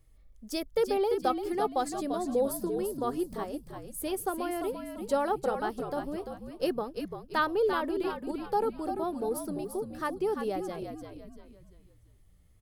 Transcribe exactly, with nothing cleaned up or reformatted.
ଯେତେବେଳେ ଦକ୍ଷିଣ ପଶ୍ଚିମ ମୌସୁମୀ ବହିଥାଏ, ସେ ସମୟରେ ଜଳ ପ୍ରବାହିତ ହୁଏ ଏବଂ ତାମିଲନାଡୁରେ ଉତ୍ତର ପୂର୍ବ ମୌସୁମୀକୁ ଖାଦ୍ୟ ଦିଆଯାଏ ।